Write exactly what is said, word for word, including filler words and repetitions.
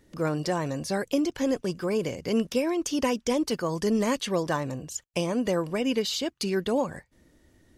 Lab-grown diamonds are independently graded and guaranteed identical to natural diamonds, and they're ready to ship to your door.